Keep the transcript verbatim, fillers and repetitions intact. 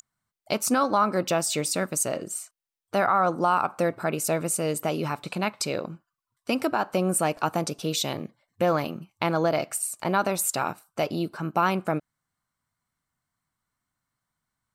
It's no longer just your services. There are a lot of third-party services that you have to connect to. Think about things like authentication, billing, analytics, and other stuff that you combine from